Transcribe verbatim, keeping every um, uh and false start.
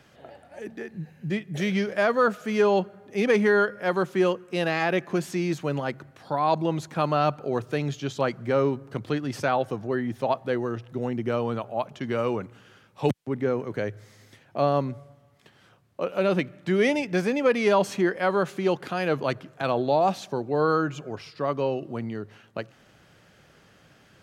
Do, do you ever feel, anybody here ever feel inadequacies when like problems come up or things just like go completely south of where you thought they were going to go and ought to go and hope would go? Okay. Um, another thing, do any, does anybody else here ever feel kind of like at a loss for words or struggle when you're like,